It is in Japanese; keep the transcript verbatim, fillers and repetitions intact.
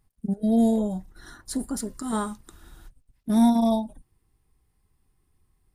おお、そっかそっか。ああ、